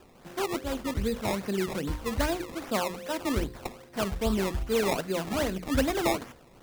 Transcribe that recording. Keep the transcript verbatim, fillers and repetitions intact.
Complicated roof-line solutions designed to solve gutter leaks. Come formally exterior of your home and eliminate